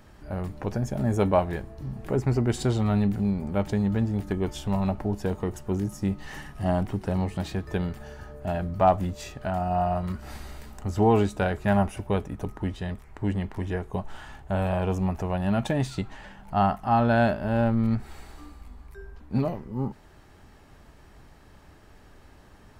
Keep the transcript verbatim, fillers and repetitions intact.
potencjalnej zabawie. Powiedzmy sobie szczerze, no nie, raczej nie będzie nikt tego trzymał na półce jako ekspozycji. Tutaj można się tym bawić, złożyć tak jak ja na przykład i to pójdzie, później pójdzie jako rozmontowanie na części. Ale no